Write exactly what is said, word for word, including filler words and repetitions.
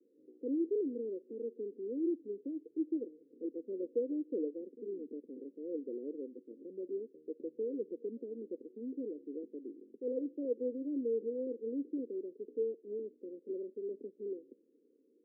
Comienza el nombre de Carlos Santiago Piezas y Cedrón. El pasado jueves, el hogar clínica San Rafael de la Orden de San Juan de Dios ofreció los setenta años de presencia en la ciudad de Lima. En la vista de tu vida, Monseñor Luis Integra asistió a esta la celebración de esta semana.